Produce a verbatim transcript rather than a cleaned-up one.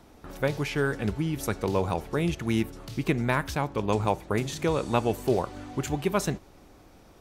Vanquisher and weaves like the low health ranged weave, we can max out the low health range skill at level four, which will give us an